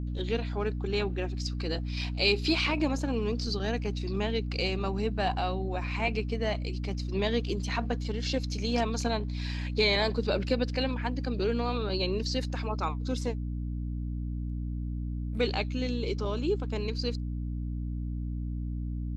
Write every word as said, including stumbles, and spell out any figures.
غير حوار الكليه والجرافيكس وكده. آه، في حاجه مثلا من وانت صغيره كانت في دماغك، آه، موهبه او حاجه كده كانت في دماغك انت حابه تكارير شيفت ليها مثلا؟ يعني انا كنت قبل كده بتكلم مع حد كان بيقول ان هو يعني نفسه يفتح مطعم، دكتور سامي بالاكل الايطالي، فكان نفسه يفتح